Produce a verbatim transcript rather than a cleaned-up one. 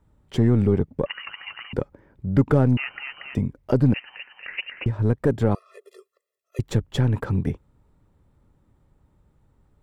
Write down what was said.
ꯆꯌꯣꯜ ꯂꯣꯏꯔꯛꯄꯗ ꯗꯨꯀꯥꯟꯁꯤꯡ ꯑꯗꯨꯅ ꯍꯜꯂꯛꯀꯗ꯭ꯔꯥ ꯍꯥꯏꯕꯗꯨ ꯑꯩ ꯆꯞ ꯆꯥꯅ ꯈꯪꯗꯦ꯫